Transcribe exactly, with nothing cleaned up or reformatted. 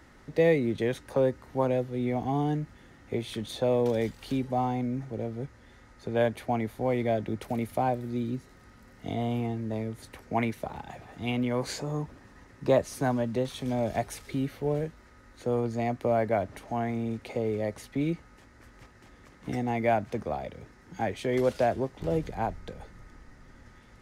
There, you just click whatever you're on. It should show a keybind, whatever. So there are twenty-four. You gotta do twenty-five of these, and there's twenty-five. And you also get some additional X P for it. So, example, I got twenty K X P, and I got the glider. I'll show you what that looked like after.